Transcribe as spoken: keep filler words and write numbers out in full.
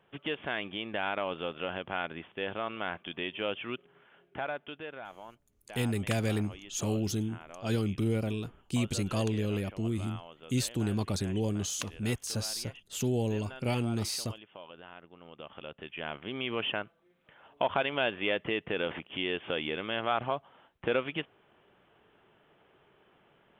بزرگ سنگین در آزادراه پردیس تهران محدوده جاجرود تردد روان. Ennen kävelin, sousin, ajoin pyörällä, kiipesin kalliolle ja puihin, istuin ja makasin luonnossa, metsässä, suolla, rannassa. آخرین وضعیت ترافیکی سایر محورها ترافیک